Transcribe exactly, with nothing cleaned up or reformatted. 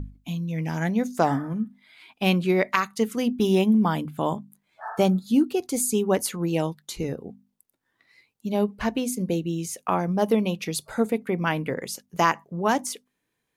and you're not on your phone and you're actively being mindful, then you get to see what's real too. You know, puppies and babies are Mother Nature's perfect reminders that what's